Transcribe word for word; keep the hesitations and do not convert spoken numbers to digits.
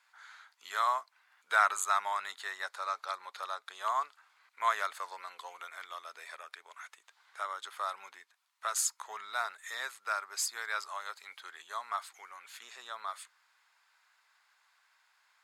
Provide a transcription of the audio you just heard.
یا در زمانی که یتلقی المتلقیان ما یلفظ من قول الا لدیه رقیب عتید. توجه فرمودید. پس کلن اذ در بسیاری از آیات اینطوری، یا مفعولون فیه یا مفعول